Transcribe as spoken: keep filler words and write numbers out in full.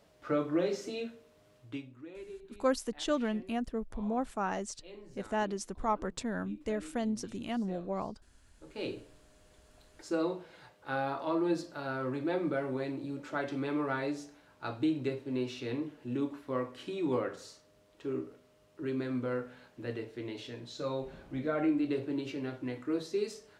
progressive, degraded. Of course, the children anthropomorphized, if that is the proper term, their friends of the animal world. Okay, so uh, always uh, remember when you try to memorize a big definition, look for keywords to remember the definition. So regarding the definition of necrosis,